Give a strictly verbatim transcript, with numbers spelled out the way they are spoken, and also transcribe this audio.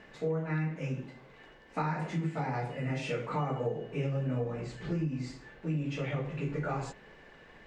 four nine eight, five two five, and that's Chicago, Illinois. Please, we need your help to get the gospel.